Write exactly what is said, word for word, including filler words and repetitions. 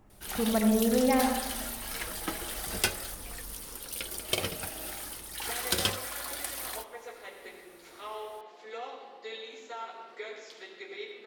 คือมันนี้หรือยัง